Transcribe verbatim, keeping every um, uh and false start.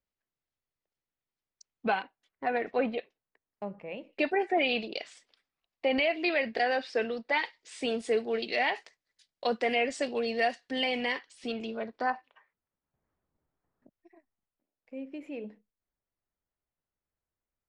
Va, a ver, voy yo. Ok. ¿Qué preferirías? ¿Tener libertad absoluta sin seguridad o tener seguridad plena sin libertad? Qué difícil.